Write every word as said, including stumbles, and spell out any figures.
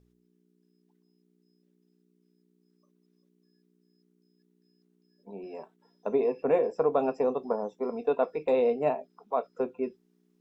Iya. Tapi sebenarnya seru banget sih untuk bahas film itu, tapi kayaknya waktu kita